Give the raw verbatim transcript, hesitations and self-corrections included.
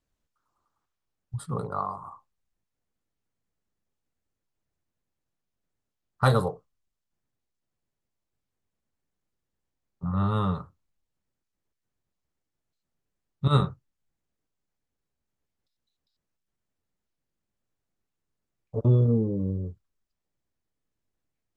面白いな。はい、どうぞ。うーん。うん。おー。